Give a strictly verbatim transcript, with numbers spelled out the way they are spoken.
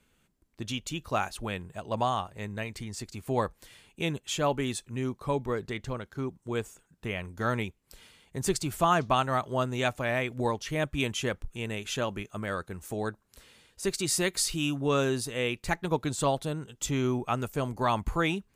The G T class win at Le Mans in nineteen sixty-four, in Shelby's new Cobra Daytona Coupe with Dan Gurney. In sixty-five, Bondurant won the F I A World Championship in a Shelby American Ford. sixty-six, he was a technical consultant to on the film Grand Prix